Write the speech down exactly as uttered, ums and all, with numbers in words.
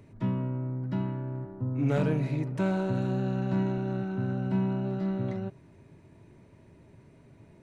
Narhita